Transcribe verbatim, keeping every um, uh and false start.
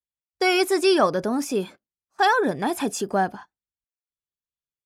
对于自己有的东西还要忍耐才奇怪吧。